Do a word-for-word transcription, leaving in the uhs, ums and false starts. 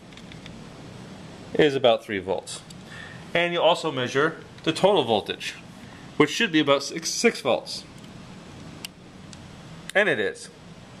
is about three volts. And you also measure the total voltage, which should be about six, six volts. And it is.